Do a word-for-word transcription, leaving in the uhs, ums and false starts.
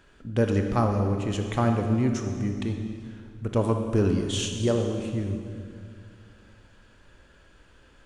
Deadly pallor, which is a kind of neutral beauty, but of a bilious, yellow hue.